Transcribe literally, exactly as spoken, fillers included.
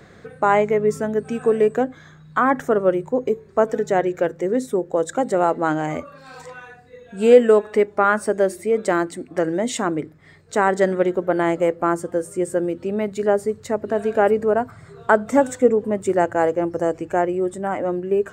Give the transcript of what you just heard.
पाए गए विसंगति को लेकर आठ फरवरी को एक पत्र जारी करते हुए शो कॉज का जवाब मांगा है। ये लोग थे पाँच सदस्यीय जांच दल में शामिल। चार जनवरी को बनाए गए पाँच सदस्यीय समिति में जिला शिक्षा पदाधिकारी द्वारा अध्यक्ष के रूप में जिला कार्यक्रम पदाधिकारी योजना एवं लेखा